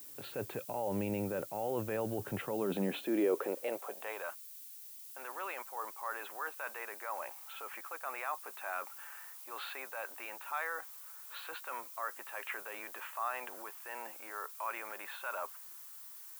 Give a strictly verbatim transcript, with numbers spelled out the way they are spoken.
set to all, meaning that all available controllers in your studio can input data. And the really important part is, where's that data going? So if you click on the Output tab, you'll see that the entire system architecture that you defined within your Audio MIDI setup